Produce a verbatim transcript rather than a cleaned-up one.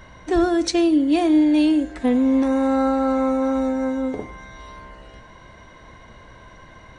ചെയ്യല്ലേ കണ്ണാ.